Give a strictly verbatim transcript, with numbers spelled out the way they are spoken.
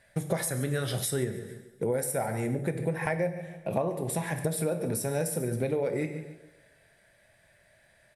اشوفكوا احسن مني انا شخصيا. هو لسه يعني ممكن تكون حاجه غلط وصح في نفس الوقت، بس انا لسه بالنسبه لي هو ايه،